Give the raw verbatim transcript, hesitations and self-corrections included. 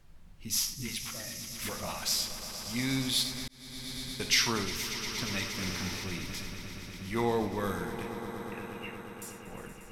He's, he's praying for us. Use the truth to make them complete. Your word